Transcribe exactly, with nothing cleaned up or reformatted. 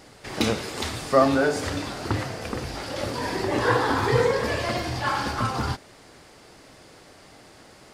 And then from this,